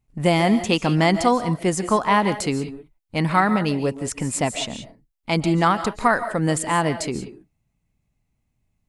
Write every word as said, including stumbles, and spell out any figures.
Then take a mental and physical attitude in harmony with this conception, and do not depart from this attitude.